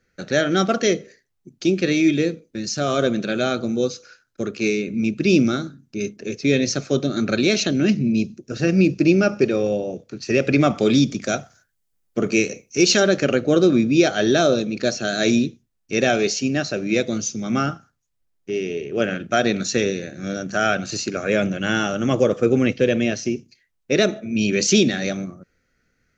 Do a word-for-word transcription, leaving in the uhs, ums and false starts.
Claro, no, aparte, qué increíble, pensaba ahora mientras hablaba con vos, porque mi prima, que est- estoy en esa foto, en realidad ella no es mi, o sea, es mi prima, pero sería prima política, porque ella ahora que recuerdo vivía al lado de mi casa ahí, era vecina, o sea, vivía con su mamá. Eh, bueno, el padre no sé, no, estaba- no sé si los había abandonado, no me acuerdo, fue como una historia media así. Era mi vecina, digamos.